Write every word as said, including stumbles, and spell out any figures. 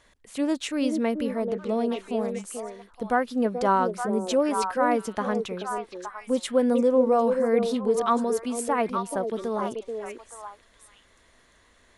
Through the trees might be heard the blowing of horns, the barking of dogs, and the joyous cries of the hunters, which when the little roe heard he was almost beside himself with delight.